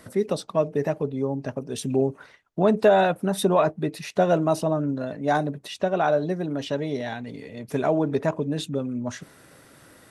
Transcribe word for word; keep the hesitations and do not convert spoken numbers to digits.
في تاسكات بتاخد يوم، تاخد اسبوع، وانت في نفس الوقت بتشتغل مثلا، يعني بتشتغل على الليفل مشاريع، يعني في الاول بتاخد نسبة من المشروع